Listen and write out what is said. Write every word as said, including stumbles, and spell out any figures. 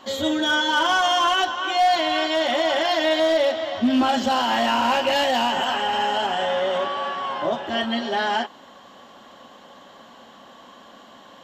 सुना के मजा आ गया ओ कनला